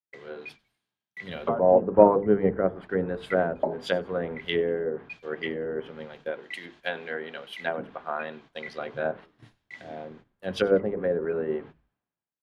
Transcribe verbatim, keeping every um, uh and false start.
was, you know, the ball the ball is moving across the screen this fast, and it's sampling here or here or something like that, or two and or you know, so now it's behind, things like that. Um, and so I think it made it really